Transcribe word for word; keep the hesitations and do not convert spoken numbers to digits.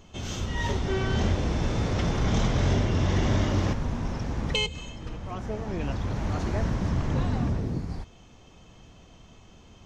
Crossover, we're gonna cross again.